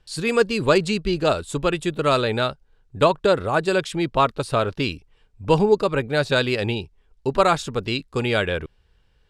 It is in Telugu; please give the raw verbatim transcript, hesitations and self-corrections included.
శ్రీమతి వై.జి.పి.గా సుపరిచితురాలైన డాక్టర్ రాజలక్ష్మీ పార్థసారథి బహుముఖ ప్రజ్ఞాశాలి అని ఉపరాష్ట్రపతి కొనియాడారు.